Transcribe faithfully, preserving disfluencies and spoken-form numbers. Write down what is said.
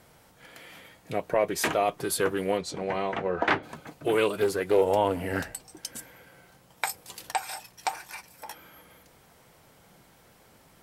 And I'll probably stop this every once in a while or oil it as I go along here.